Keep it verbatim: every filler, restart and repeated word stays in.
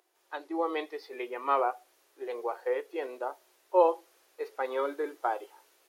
Antiguamente se le llamaba lenguaje de tienda o español del paria.